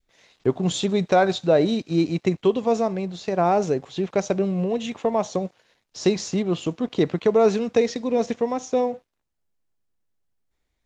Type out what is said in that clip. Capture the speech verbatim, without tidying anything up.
Eu consigo entrar nisso daí e, e tem todo o vazamento do Serasa. Eu consigo ficar sabendo um monte de informação sensível. Por quê? Porque o Brasil não tem segurança de informação.